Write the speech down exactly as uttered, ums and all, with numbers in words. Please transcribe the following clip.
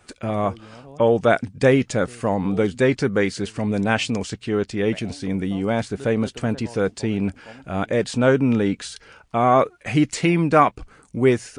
uh, all that data from those databases from the National Security Agency in the U S, the famous twenty thirteen uh, Ed Snowden leaks. Uh, he teamed up with